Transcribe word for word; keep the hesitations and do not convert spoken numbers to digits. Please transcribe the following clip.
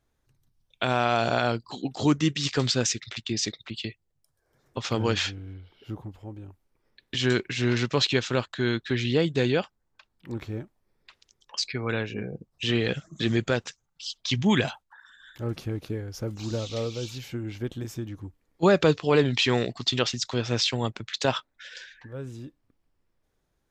Ah, gros, gros débit comme ça, c'est compliqué, c'est compliqué. Enfin Ouais, bref, je, je comprends bien. je, je, je pense qu'il va falloir que, que j'y aille d'ailleurs, Ok. parce que voilà, je, j'ai, euh, j'ai mes pattes qui, qui bouent là. Ok, ok, ça bout là. Bah, vas-y, je, je vais te laisser du coup. Ouais, pas de problème, et puis on continue cette conversation un peu plus tard. Vas-y.